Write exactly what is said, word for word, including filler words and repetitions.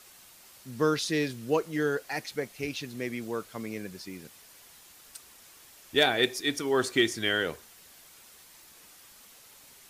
versus what your expectations maybe were coming into the season? Yeah, it's it's a worst case scenario.